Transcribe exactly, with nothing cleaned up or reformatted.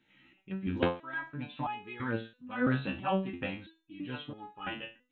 If you look for African swine virus, virus in healthy pigs, you just won't find it.